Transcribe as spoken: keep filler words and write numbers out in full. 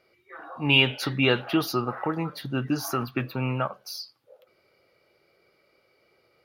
need to be adjusted according to the distance between knots.